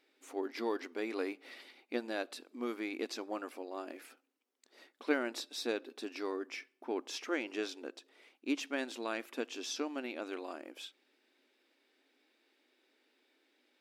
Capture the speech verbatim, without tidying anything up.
for George Bailey in that movie, It's a Wonderful Life. Clarence said to George, quote, "Strange, isn't it? Each man's life touches so many other lives."